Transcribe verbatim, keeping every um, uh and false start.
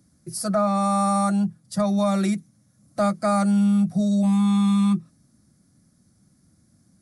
สดานชวลิตตะกันภูมิ